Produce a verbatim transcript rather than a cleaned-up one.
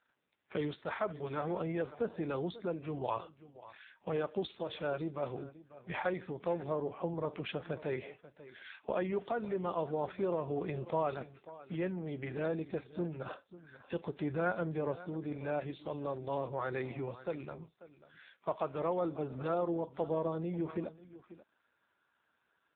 فيستحب له أن يغتسل غسل الجمعة ويقص شاربه بحيث تظهر حمرة شفتيه، وأن يقلم أظافره إن طالت، ينوي بذلك السنة اقتداء برسول الله صلى الله عليه وسلم. فقد روى البزار والطبراني في